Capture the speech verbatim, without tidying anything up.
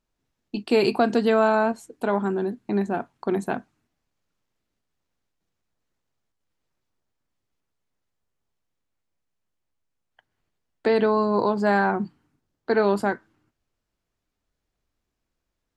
¿Y qué, y cuánto llevas trabajando en, en esa, app- con esa app? Pero, o sea, pero, o sea,